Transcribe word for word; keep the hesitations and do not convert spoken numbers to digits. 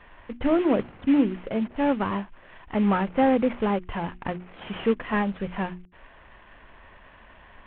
Her tone was smooth and servile, and Marcella disliked her as she shook hands with her.